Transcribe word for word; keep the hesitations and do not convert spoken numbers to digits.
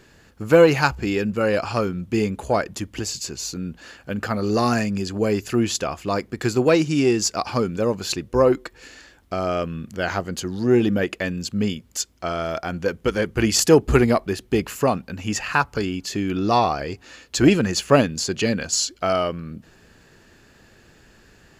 very happy and very at home being quite duplicitous and and kind of lying his way through stuff. Like, because the way he is at home, they're obviously broke. Um, they're having to really make ends meet, uh, and but but he's still putting up this big front, and he's happy to lie to even his friend Sejanus. Um,